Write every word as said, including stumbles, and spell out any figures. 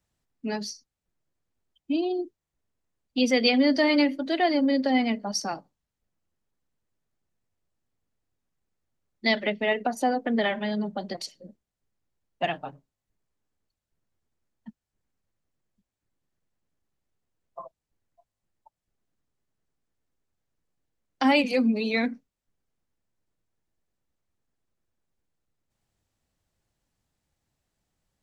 No sé. Sí. Dice diez minutos en el futuro, diez minutos en el pasado. No, prefiero el pasado para enterarme de unos cuantos chismes. Pero bueno. Ay, Dios mío.